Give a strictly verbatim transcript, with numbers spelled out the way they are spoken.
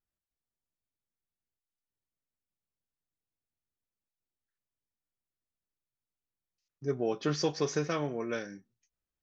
근데 뭐 어쩔 수 없어. 세상은 원래